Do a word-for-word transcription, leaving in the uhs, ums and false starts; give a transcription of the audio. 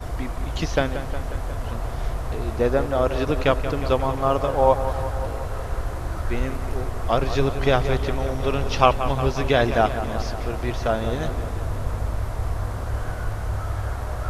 bir iki sene dedemle arıcılık yaptığım zamanlarda o benim o arıcılık kıyafetime onların çarpma hızı geldi aklıma sıfır bir saniyede.